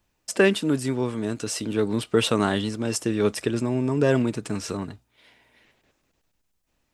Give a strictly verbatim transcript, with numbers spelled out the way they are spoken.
bastante no desenvolvimento, assim, de alguns personagens, mas teve outros que eles não, não deram muita atenção, né?